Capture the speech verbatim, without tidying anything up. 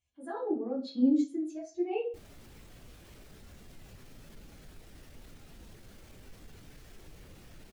Has all the world changed since yesterday?